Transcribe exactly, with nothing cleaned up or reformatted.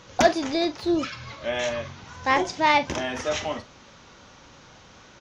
Ó ti dé two. thirty-five. seconds.